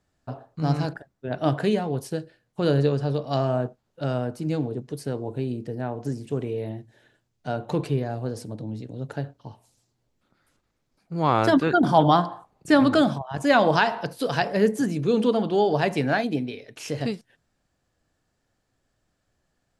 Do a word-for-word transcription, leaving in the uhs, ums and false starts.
然后他嗯，可能呃可以啊，我吃，或者就他说呃呃今天我就不吃了，我可以等下我自己做点呃 cookie 啊或者什么东西。我说可以好，哇，这这样不更好吗？这样不更好啊？这样我还呃做还呃自己不用做那么多，我还简单一点点。切，这